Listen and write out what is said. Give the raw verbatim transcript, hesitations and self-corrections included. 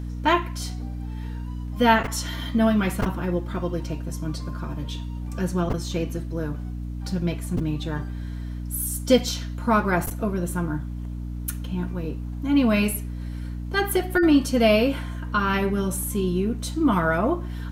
fact that, knowing myself, I will probably take this one to the cottage, as well as Shades of Blue, to make some major stitch progress over the summer. Can't wait. Anyways, that's it for me today. I will see you tomorrow.